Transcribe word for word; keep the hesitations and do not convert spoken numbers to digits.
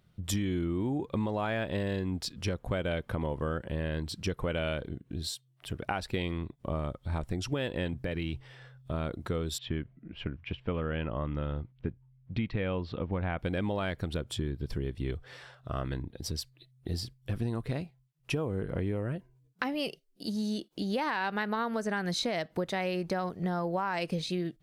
do Malaya and Jaquetta come over, and Jaquetta is sort of asking uh, how things went, and Betty uh, goes to sort of just fill her in on the, the details of what happened. And Malaya comes up to the three of you um, and, and says, "Is everything okay? Joe, are, are you all right?" I mean, y- yeah, my mom wasn't on the ship, which I don't know why, because you